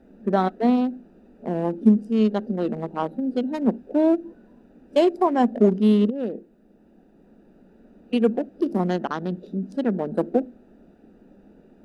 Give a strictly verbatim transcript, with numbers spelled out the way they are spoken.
그다음에 어 김치 같은 거 이런 거 다 손질해 놓고 제일 처음에 고기를 고기를 볶기 전에 나는 김치를 먼저 볶